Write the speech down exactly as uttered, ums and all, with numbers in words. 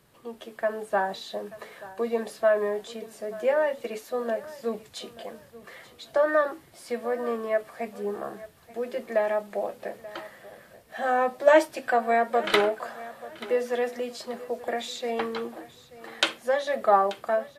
канзаши. Будем с вами учиться делать рисунок зубчики. Что нам сегодня необходимо будет для работы? Пластиковый ободок без различных украшений, зажигалка,